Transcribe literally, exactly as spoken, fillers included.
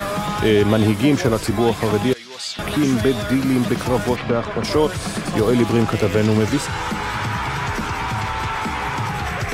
מנהיגים של הציבור החרדי היו עסוקים בדילים, בקרבות, בהכפשות. יואל עיברים כתבנו מביס